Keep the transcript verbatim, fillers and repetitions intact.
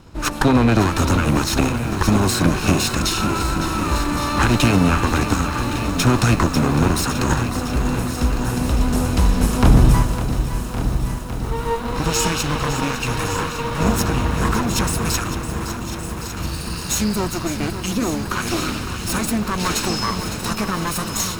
復興のめどを立たない町で苦悩する兵士たち。ハリケーンに運ばれた超大国の脆さとは。今年最初の冠野球でものづくり中武者スペシャル。心臓づくりで医療を変える最先端町工場武田正俊。